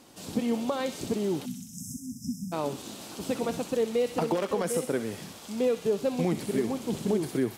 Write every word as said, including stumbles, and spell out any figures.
Frio, mais frio. Você começa a tremer, tremer Agora tremer. começa a tremer. Meu Deus, é muito, muito frio, frio. Muito frio. Muito frio.